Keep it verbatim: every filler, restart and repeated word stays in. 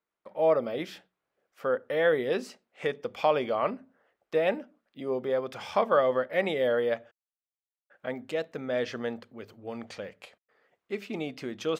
automate for areas, hit the polygon. Then you will be able to hover over any area and get the measurement with one click. If you need to adjust